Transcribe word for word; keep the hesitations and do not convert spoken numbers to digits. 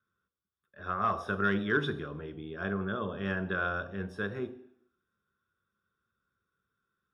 uh, seven or eight years ago, maybe, I don't know, and uh, and said, hey,